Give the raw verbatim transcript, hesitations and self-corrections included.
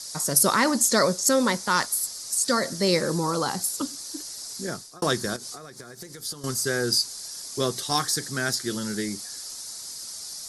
process. So I would start with some of my thoughts, start there more or less. Yeah, I like that. I like that. I think if someone says, well, toxic masculinity,